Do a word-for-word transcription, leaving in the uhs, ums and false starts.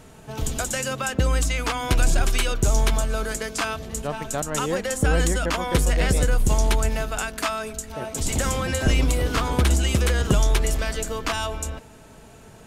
Don't think about doing shit wrong. I shot for your dome. I load at the top. Jumping down right here. I put the silencer on to answer the phone whenever I call you. She don't wanna leave me alone. Just leave it alone. It's magical power.